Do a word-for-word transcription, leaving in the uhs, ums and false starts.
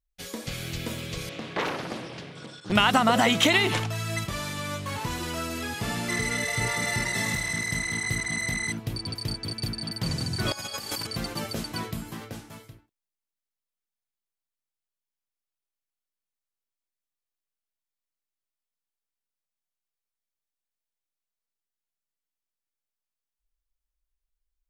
まだまだいける。